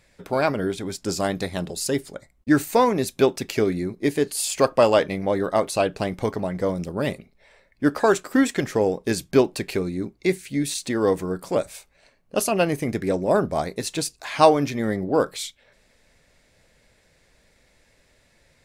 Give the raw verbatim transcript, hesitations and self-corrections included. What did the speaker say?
The parameters it was designed to handle safely. Your phone is built to kill you if it's struck by lightning while you're outside playing Pokemon Go in the rain. Your car's cruise control is built to kill you if you steer over a cliff. That's not anything to be alarmed by, it's just how engineering works.